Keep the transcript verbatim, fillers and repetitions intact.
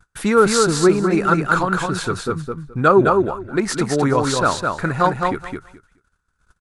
Few are serenely unconscious of them. No one, least of all yourself, can help you.